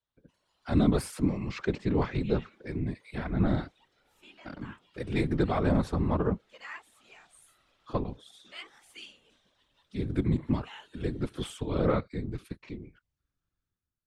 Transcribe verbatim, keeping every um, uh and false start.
أنا بس م مشكلتي الوحيدة في إن يعني أنا آمم اللي يكدب عليَّ مثلًا مرّة خلاص. يكدب مِيّة مرّة، اللي يكدب في الصغيرة يكدب في الكبيرة.